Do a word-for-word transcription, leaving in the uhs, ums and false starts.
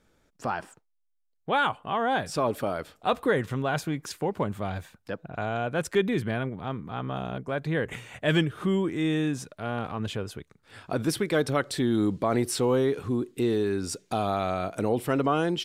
Five. Wow. All right. Solid five. Upgrade from last week's four point five. Yep. Uh, that's good news, man. I'm I'm, I'm uh, glad to hear it. Evan, who is uh, on the show this week? Uh, this week I talked to Bonnie Tsoi, who is uh, an old friend of mine.